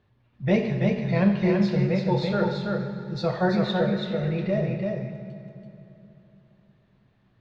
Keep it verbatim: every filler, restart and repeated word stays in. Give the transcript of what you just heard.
Bake, bake pancakes and maple syrup is a hearty start to any day.